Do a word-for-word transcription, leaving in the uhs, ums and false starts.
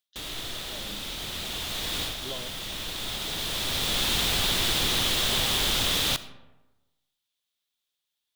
ลอง